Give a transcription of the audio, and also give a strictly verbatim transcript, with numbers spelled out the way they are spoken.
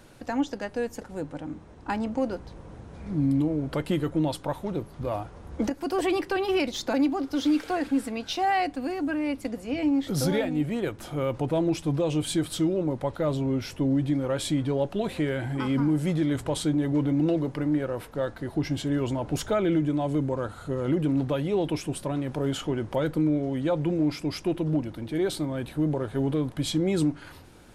Потому что готовятся к выборам. Они будут? Ну, такие, как у нас, проходят, да. Так вот уже никто не верит, что они будут, уже никто их не замечает, выборы эти, где они, что Зря они. не верят, потому что даже все ВЦИОМы показывают, что у «Единой России» дела плохи, ага. и мы видели в последние годы много примеров, как их очень серьезно опускали люди на выборах, людям надоело то, что в стране происходит, поэтому я думаю, что что-то будет интересное на этих выборах, и вот этот пессимизм,